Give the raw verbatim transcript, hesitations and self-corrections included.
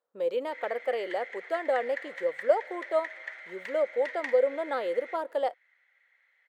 மெரினா கடற்கரையில புத்தாண்டு அன்னைக்கு எவ்ளோ கூட்டம். இவ்ளோ கூட்டம் வரும்னு நான் எதிர்பார்க்கல.